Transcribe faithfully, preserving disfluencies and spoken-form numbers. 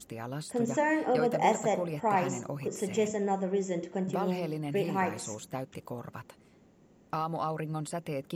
Concern over the asset price could suggest another reason to continue rate hikes. Valheellinen hiljaisuus täytti korvat. Aamuauringon säteet